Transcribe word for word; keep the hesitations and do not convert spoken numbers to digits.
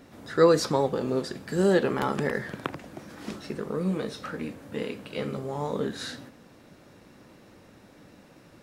It's really small, but it moves a good amount here. See, the room is pretty big, and the wall is